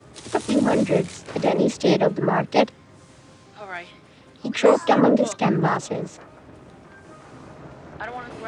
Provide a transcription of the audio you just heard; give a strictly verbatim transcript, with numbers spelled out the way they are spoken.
A few hundreds at any state of the market. All right. He choked among his canvases. I don't want to